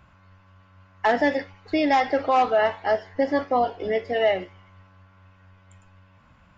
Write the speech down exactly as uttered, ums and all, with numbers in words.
Alexander Cleland took over as principal in the interim.